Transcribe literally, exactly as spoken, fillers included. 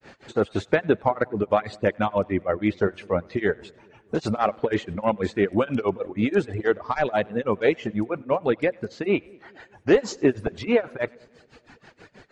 of suspended particle device technology by Research Frontiers. This is not a place you normally see at Window, but we use it here to highlight an innovation you wouldn't normally get to see. This is the G F X